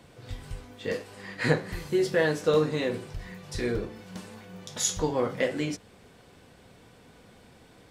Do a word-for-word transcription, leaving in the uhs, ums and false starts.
Shit. His parents told him to score at least